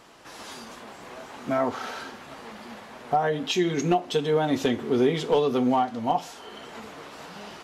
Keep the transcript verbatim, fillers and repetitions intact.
Now, I choose not to do anything with these other than wipe them off.